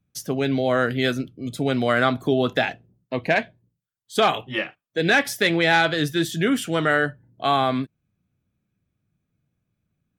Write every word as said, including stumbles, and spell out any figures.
to win more. He has to win more, and I'm cool with that. Okay? So, yeah. The next thing we have is this new swimmer. Um,